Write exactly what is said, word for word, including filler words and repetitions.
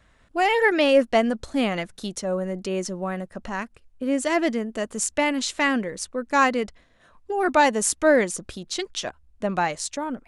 Whatever may have been the plan of Quito in the days of Huayna Capac, it is evident that the Spanish founders were guided more by the spurs of Pichincha than by astronomy.